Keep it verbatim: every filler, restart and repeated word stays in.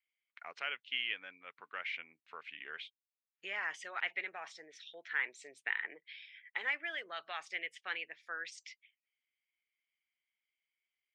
outside of Key and then the progression for a few years. Yeah, so I've been in Boston this whole time since then. And I really love Boston. It's funny, the first